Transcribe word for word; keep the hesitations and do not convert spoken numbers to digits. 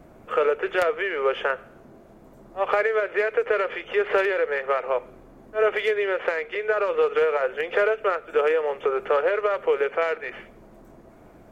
خلات جوی می باشن. آخرین وضعیت ترافیکی سایر محورها: ترافیک نیمه سنگین در آزادراه قزوین کرج محدوده های ممتاز طاهر و پل فردی است.